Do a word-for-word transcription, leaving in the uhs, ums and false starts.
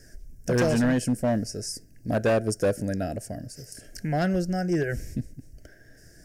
Third awesome. generation pharmacist. My dad was definitely not a pharmacist. Mine was not either.